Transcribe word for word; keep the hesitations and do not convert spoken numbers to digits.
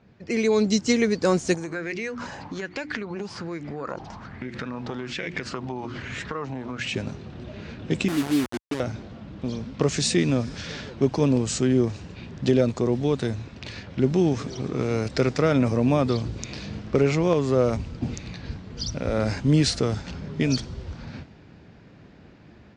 Или он детей любит, он всегда говорил, я так люблю свой город. Віктор Анатолійович Чайка – це був справжній мужчина, який професійно виконував свою ділянку роботи, любив територіальну громаду, переживав за місто. Він